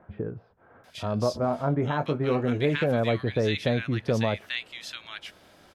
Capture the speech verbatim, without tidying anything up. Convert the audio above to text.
Uh, but uh, on behalf of the organization, I'd like to say thank you so much. Thank you so much